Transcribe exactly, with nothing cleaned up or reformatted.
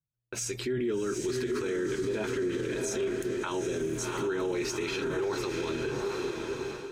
A security alert was declared mid-afternoon at Saint Albans railway station north of London.